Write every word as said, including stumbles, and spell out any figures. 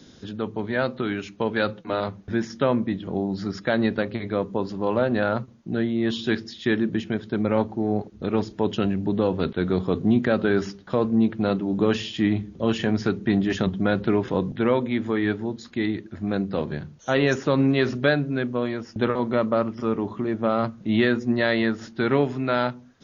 do powiatu, już powiat ma wystąpić o uzyskanie takiego pozwolenia. No i jeszcze chcielibyśmy w tym roku rozpocząć budowę tego chodnika. To jest chodnik na długości osiemset pięćdziesiąt metrów od drogi wojewódzkiej w Mentowie. A jest on niezbędny, bo jest droga bardzo ruchliwa, jezdnia jest równa.